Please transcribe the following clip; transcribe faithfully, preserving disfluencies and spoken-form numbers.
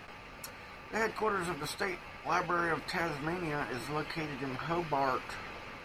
The headquarters of the State Library of Tasmania is located in Hobart.